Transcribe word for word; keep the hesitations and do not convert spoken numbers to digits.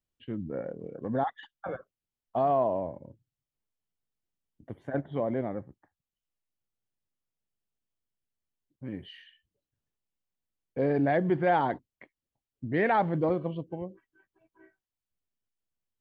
مش بالعكس. اه اه. انت سألت سؤالين على فكرة. ماشي. آه، اللعيب بتاعك بيلعب في الدوري الخمسة الكبرى.